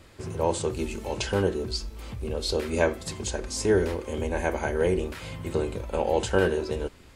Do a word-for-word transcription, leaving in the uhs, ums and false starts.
It also gives you alternatives. You know, so if you have a particular type of cereal and may not have a high rating, you can link alternatives in